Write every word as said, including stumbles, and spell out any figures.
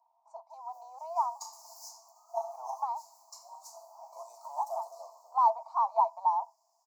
สือพิมพ์วันนี้หรือยังรู้ไหมเรื่องนั้นกลายเป็นข่าวใหญ่ไปแล้ว